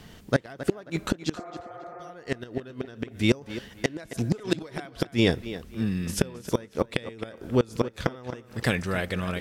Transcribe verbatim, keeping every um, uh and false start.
Like, I feel like you could just talk about it and it wouldn't have been a big deal. And that's literally what happens at the end. Mm. So it's like, okay, that was like kind of like... They're kind of dragging on it.